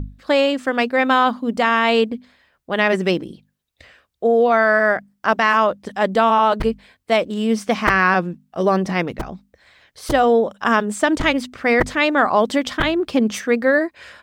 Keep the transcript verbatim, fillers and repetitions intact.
play for my grandma who died when I was a baby, or about a dog that you used to have a long time ago. So um, sometimes prayer time or altar time can trigger